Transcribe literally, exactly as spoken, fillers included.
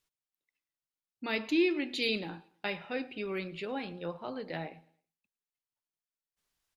My dear Regina, I hope you are enjoying your holiday.